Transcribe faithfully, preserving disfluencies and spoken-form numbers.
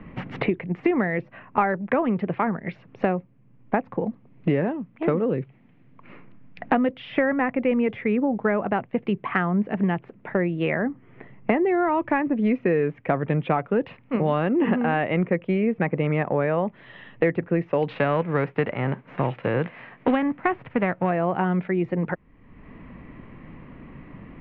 to consumers are going to the farmers. So that's cool. Yeah, yeah. Totally. A mature macadamia tree will grow about fifty pounds of nuts per year. And there are all kinds of uses. Covered in chocolate, mm. one. Mm-hmm. Uh, in cookies, macadamia oil. They're typically sold shelled, roasted, and salted. When pressed for their oil um, for use in